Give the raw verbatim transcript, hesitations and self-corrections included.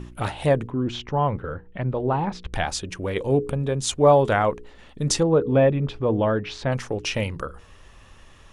Ahead grew stronger, and the last passageway opened and swelled out until it led into the large central chamber.